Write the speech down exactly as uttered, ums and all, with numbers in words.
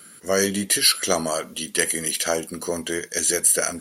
Weil die Tischklammer die Decke nicht halten konnte, ersetzte